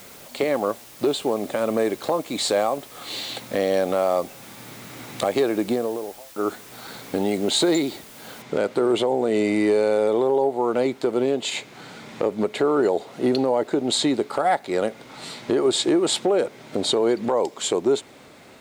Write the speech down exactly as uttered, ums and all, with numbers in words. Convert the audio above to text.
camera. This one kind of made a clunky sound, and uh, I hit it again a little harder, and you can see that there's only uh, a little over an eighth of an inch of material. Even though I couldn't see the crack in it, it was it was split, and so it broke. So this